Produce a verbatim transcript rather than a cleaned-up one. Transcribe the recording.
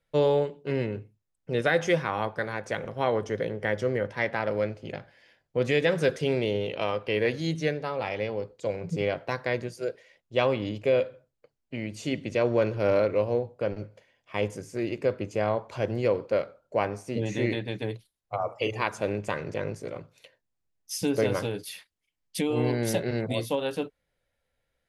哦，嗯，你再去好好跟他讲的话，我觉得应该就没有太大的问题了。我觉得这样子听你呃给的意见到来嘞，我总结了大概就是要以一个语气比较温和，然后跟孩子是一个比较朋友的关系对对对去对对，呃陪他成长这样子了，对吗？是是是，就像嗯嗯，我你说的是。